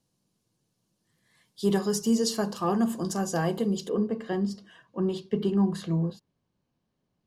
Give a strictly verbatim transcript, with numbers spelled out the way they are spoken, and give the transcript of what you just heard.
Jedoch ist dieses Vertrauen auf unserer Seite nicht unbegrenzt und nicht bedingungslos.